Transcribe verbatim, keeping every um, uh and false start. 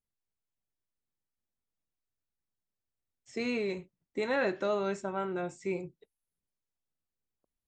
Sí, tiene de todo esa banda, sí.